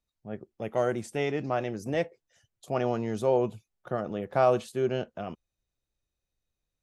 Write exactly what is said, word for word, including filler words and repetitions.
like like already stated, my name is Nick, twenty-one years old, currently a college student. Um,